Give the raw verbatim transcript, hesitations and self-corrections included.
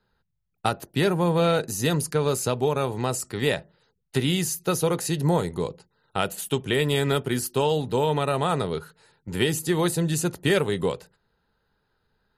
От Первого Земского собора в Москве, триста сорок седьмой год. От вступления на престол дома Романовых, двести восемьдесят первый год.